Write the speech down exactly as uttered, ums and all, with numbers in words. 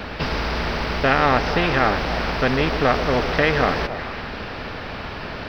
Da'asiha, Banipla o Keha.